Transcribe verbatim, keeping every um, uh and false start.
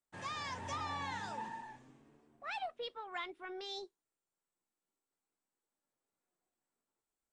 Go, go! Why do people run from me?